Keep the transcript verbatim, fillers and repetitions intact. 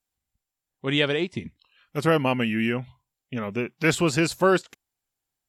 What do you have at eighteen? That's right, Mama Yu Yu. You know, th- this was his first